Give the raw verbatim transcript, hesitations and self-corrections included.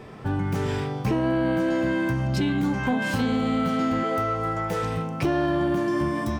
Que tu nous confies, que